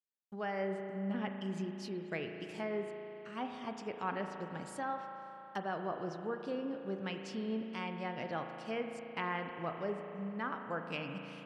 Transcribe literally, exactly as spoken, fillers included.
was not easy to write because I had to get honest with myself about what was working with my teen and young adult kids and what was not working.